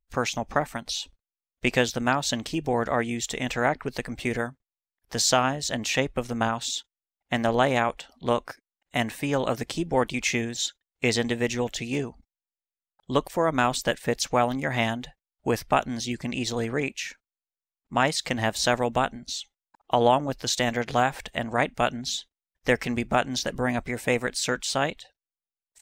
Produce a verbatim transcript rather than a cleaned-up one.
personal preference. Because the mouse and keyboard are used to interact with the computer, the size and shape of the mouse, and the layout, look, and feel of the keyboard you choose is individual to you. Look for a mouse that fits well in your hand, with buttons you can easily reach. Mice can have several buttons. Along with the standard left and right buttons, there can be buttons that bring up your favorite search site,